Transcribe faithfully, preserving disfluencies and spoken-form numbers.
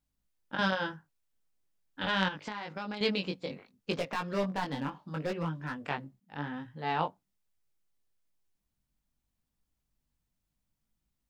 อา อา ใช่ ก็ไม่ได้มีกิจ กิจกรรมร่วมกันอะเนาะ มันก็อยู่ห่าง ๆ กัน อา แล้ว